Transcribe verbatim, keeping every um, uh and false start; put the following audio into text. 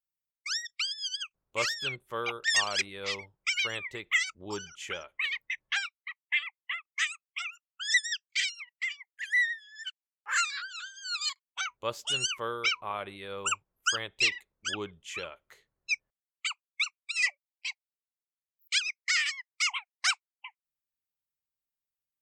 Bustin' Fur Audio, Frantic Woodchuck. Bustin' Fur Audio, Frantic Woodchuck.